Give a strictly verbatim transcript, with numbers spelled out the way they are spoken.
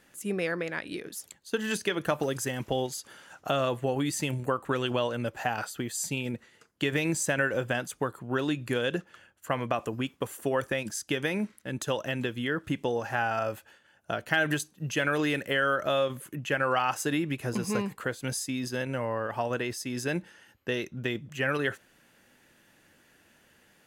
you may or may not use. So to just give a couple examples of what we've seen work really well in the past, we've seen giving-centered events work really good from about the week before Thanksgiving until end of year. People have uh, kind of just generally an air of generosity because it's mm-hmm. like a Christmas season or holiday season. They they generally are